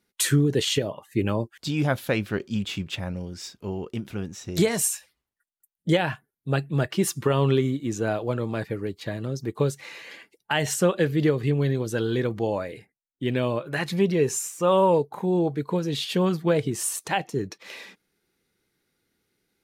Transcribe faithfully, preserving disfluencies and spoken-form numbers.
to the shelf, you know. Do you have favorite YouTube channels or influences? Yes. Yeah. Ma- Marquise Brownlee is uh, one of my favorite channels because I saw a video of him when he was a little boy. You know, that video is so cool because it shows where he started.